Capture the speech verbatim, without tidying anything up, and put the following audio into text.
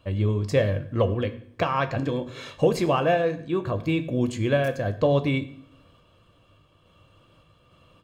誒要即係努力加緊，仲好似話咧要求啲僱主咧就係多啲